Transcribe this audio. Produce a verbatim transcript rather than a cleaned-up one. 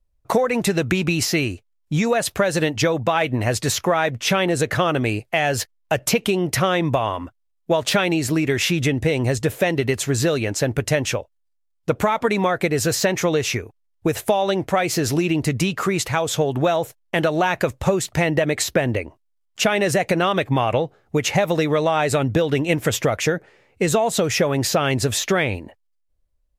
According to the B B C, U S President Joe Biden has described China's economy as a ticking time bomb, while Chinese leader Xi Jinping has defended its resilience and potential. The property market is a central issue, with falling prices leading to decreased household wealth and a lack of post-pandemic spending. China's economic model, which heavily relies on building infrastructure, is also showing signs of strain.